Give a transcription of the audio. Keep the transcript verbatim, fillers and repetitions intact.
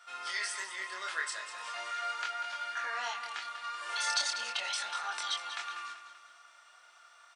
Use the new delivery technique. Correct. Is it just you, Joyce, and Haunted?